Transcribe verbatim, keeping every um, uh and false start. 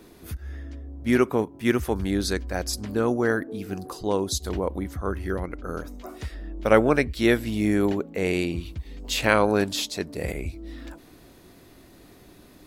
Beautiful, beautiful music that's nowhere even close to what we've heard here on earth. But I want to give you a challenge today.